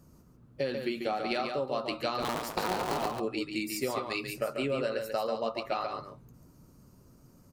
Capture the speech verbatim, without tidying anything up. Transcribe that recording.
El Vicariato Vaticano está bajo la jurisdicción administrativa del Estado Vaticano.